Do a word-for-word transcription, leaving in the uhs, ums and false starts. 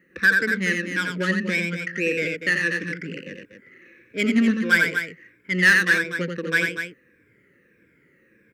Apart from him, not one thing was created that has been created. In him was life, and that life was the light